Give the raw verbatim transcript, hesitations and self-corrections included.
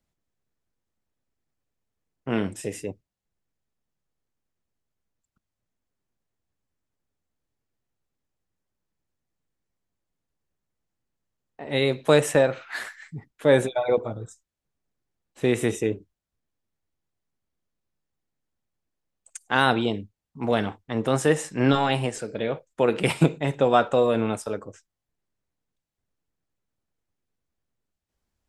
Mm, sí, sí. Eh, puede ser, puede ser algo parecido. Sí, sí, sí. Ah, bien. Bueno, entonces no es eso, creo, porque esto va todo en una sola cosa.